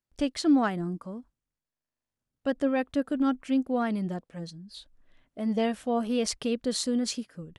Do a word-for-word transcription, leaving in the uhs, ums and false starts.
Take some wine, uncle. But the rector could not drink wine in that presence, and therefore he escaped as soon as he could.